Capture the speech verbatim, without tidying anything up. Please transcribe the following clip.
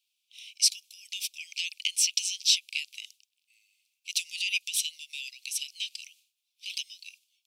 اس کو code of conduct and citizen شپ کہتے ہیں. یہ جو مجھے نہیں پسند وہ میں اوروں کے ساتھ نہ کروں. ختم ہو گئی.